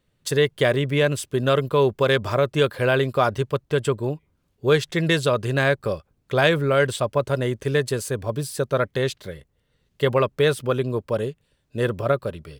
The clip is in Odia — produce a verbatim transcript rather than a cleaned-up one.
ମ୍ୟାଚ୍‌ରେ କ୍ୟାରିବିଆନ୍ ସ୍ପିନର୍‌ଙ୍କ ଉପରେ ଭାରତୀୟ ଖେଳାଳିଙ୍କ ଆଧିପତ୍ୟ ଯୋଗୁଁ ୱେଷ୍ଟଇଣ୍ଡିଜ୍ ଅଧିନାୟକ କ୍ଲାଇଭ୍ ଲୟଡ୍ ଶପଥ ନେଇଥିଲେ ଯେ ସେ ଭବିଷ୍ୟତର ଟେଷ୍ଟରେ କେବଳ ପେସ୍ ବୋଲିଂ ଉପରେ ନିର୍ଭର କରିବେ ।